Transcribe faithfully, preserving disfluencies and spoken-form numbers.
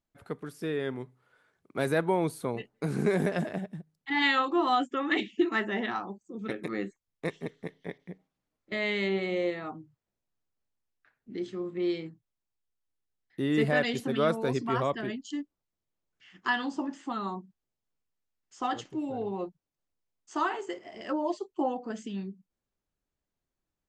época por ser emo. Mas é bom o som. É, eu gosto também, mas é real, sou franco mesmo. É, deixa eu ver. E rap, Sertanejo você também eu gosta? ouço Hip hop? bastante. Ah, não sou muito fã. Só, Boto fé. tipo, só esse- eu ouço pouco, assim.